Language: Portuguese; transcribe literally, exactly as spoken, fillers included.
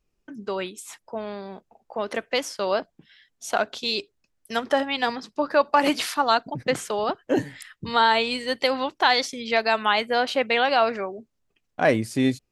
dois com, com outra pessoa, só que não terminamos porque eu parei de falar com a pessoa, mas eu tenho vontade assim, de jogar mais, eu achei bem legal o jogo. Aí, se